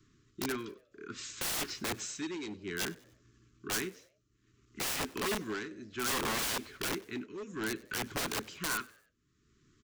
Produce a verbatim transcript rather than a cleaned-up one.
you know, fat that's sitting in here, right? And over it, a giant rock, right? And over it, I put a cap